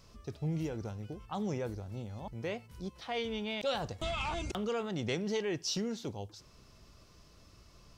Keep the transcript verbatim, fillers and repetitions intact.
제 동기 이야기도 아니고 아무 이야기도 아니에요. 근데 이 타이밍에 껴야 돼. 안 그러면 이 냄새를 지울 수가 없어.